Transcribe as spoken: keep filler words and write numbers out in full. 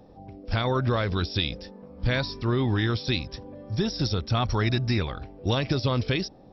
Power driver seat, pass-through rear seat. This is a top-rated dealer. Like us on Facebook.